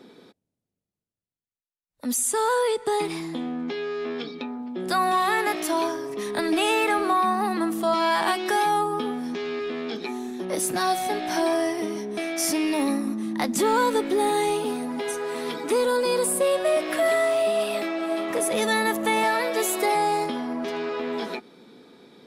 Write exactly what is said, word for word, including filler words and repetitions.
I'm sorry, but don't wanna talk. I need a moment before I go. It's nothing personal. I draw the blinds. They don't need to see me cry, 'cause even if they understand,